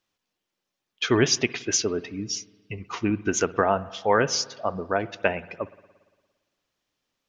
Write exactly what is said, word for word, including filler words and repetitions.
Touristic facilities include the Zabran Forest on the right bank of